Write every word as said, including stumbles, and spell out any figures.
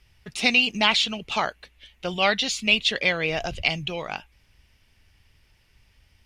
Bruttinney National Park, the largest nature area of Andorra.